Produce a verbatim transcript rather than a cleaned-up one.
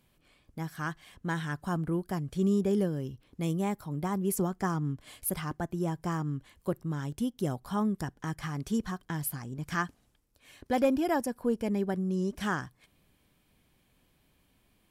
นะคะมาหาความรู้กันที่นี่ได้เลยในแง่ของด้านวิศวกรรมสถาปัตยกรรมกฎหมายที่เกี่ยวข้องกับอาคารที่พักอาศัยนะคะประเด็นที่เราจะคุยกันในวันนี้ค่ะ